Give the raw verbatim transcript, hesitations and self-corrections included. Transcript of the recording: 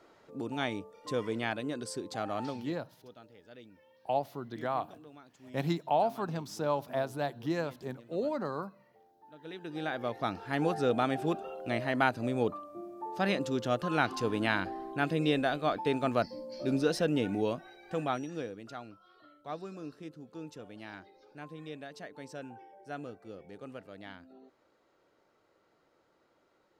Bốn ngày, trở về nhà đã nhận được sự chào đón nồng nhiệt của toàn thể gia đình. Offered to God. And he offered himself as that gift in order. Đoạn clip được ghi lại vào khoảng hai mươi mốt giờ ba mươi phút ngày hai mươi ba tháng mười một. Phát hiện chú chó thất lạc trở về nhà, nam thanh niên đã gọi tên con vật, đứng giữa sân nhảy múa, thông báo những người ở bên trong. Quá vui mừng khi thú cưng trở về nhà, nam thanh niên đã chạy quanh sân, ra mở cửa bế con vật vào nhà.